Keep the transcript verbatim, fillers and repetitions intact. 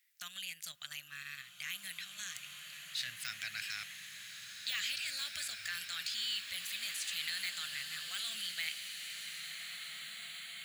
ต้องเรียนจบอะไรมาได้เงินเท่าไหร่เชิญฟังกันนะครับอยากให้เทนเล่าประสบการณ์ตอนที่เป็นฟิตเนสเทรนเนอร์ในตอนนั้นนะว่าเรามีแบบ